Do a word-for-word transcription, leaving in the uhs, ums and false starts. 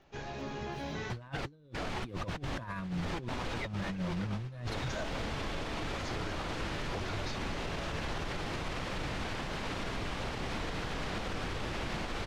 ละเลิกเกี่ยวกับพวกกามพวกประมาณเหล่านี้ได้ใช่ไหม